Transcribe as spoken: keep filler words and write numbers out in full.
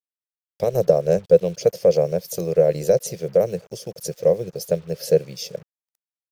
Pana dane będą przetwarzane w celu realizacji wybranych usług cyfrowych dostępnych w serwisie.